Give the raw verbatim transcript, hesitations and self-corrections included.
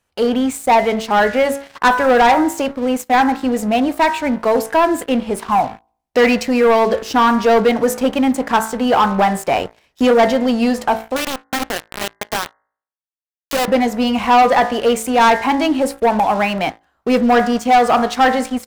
eighty-seven charges after Rhode Island State Police found that he was manufacturing ghost guns in his home. thirty-two-year-old Sean Jobin was taken into custody on Wednesday. He allegedly used a three D printer to make the gun. Jobin is being held at the A C I pending his formal arraignment. We have more details on the charges he's